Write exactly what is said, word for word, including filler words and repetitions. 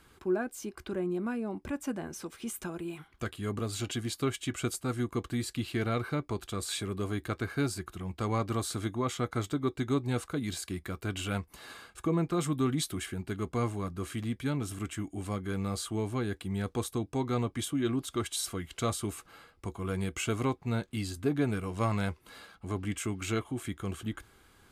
populacji, które nie mają precedensu w historii. Taki obraz rzeczywistości przedstawił koptyjski hierarcha podczas środowej katechezy, którą Tawadros wygłasza każdego tygodnia w kairskiej katedrze. W komentarzu do listu świętego Pawła do Filipian zwrócił uwagę na słowa, jakimi apostoł Pogan opisuje ludzkość swoich czasów, pokolenie przewrotne i zdegenerowane. W obliczu grzechów i konfliktów